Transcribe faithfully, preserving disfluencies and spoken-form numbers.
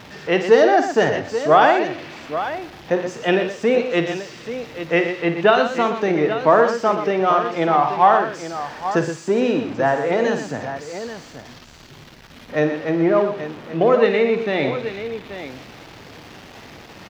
It's innocence, it's right? Innocence, right? It's, and it seems it's, it, it, it does something. It, it bursts something up in our hearts to see that innocence. And and you know, more than anything,